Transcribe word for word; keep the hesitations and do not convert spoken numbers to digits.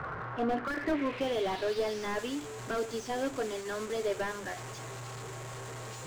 en el cuarto buque de la Royal Navy, bautizado con el nombre de Vanguard.